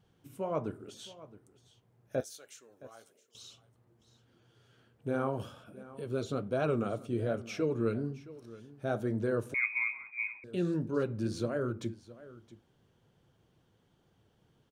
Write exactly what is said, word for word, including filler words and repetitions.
fathers as sexual rivals. Now, if that's not bad enough, you have children having their inbred desire to